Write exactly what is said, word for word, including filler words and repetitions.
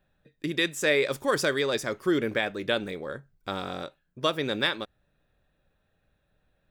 he did say, of course I realize how crude and badly done they were. Uh, loving them that much.